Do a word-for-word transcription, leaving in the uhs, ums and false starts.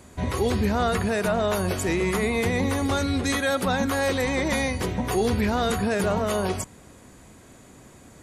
उभ्या घराचे मंदिर बनले, उभ्या घराचे